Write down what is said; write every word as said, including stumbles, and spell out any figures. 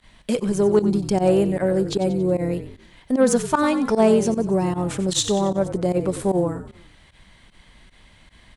It was a windy day in early January, and there was a fine glaze on the ground from the storm of the day before.